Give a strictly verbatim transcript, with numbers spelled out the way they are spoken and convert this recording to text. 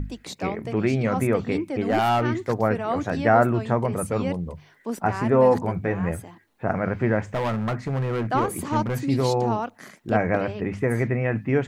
Eh, Duriño, tío, que, que ya ha visto cual, o sea, ya ha luchado contra todo el mundo. Ha sido contender. O sea, me refiero, ha estado al máximo nivel, tío, y siempre ha sido la característica que tenía el tío es